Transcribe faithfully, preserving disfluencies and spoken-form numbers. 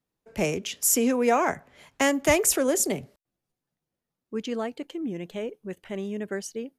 page, see who we are. And thanks for listening. Would you like to communicate with Penny University?